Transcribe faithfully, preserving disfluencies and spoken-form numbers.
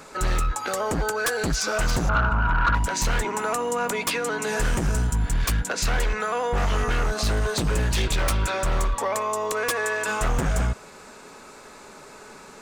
Don't waste us. That's how you know I be killing it. That's how you know I'm a realist in this bitch. You just gotta roll it up.